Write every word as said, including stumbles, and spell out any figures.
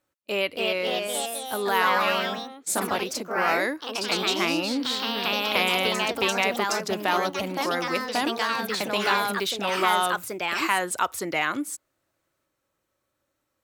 It, it is, is allowing, allowing somebody to grow and, and change, and, and being able to develop and grow with them. I think unconditional love has ups and downs. Has ups and downs.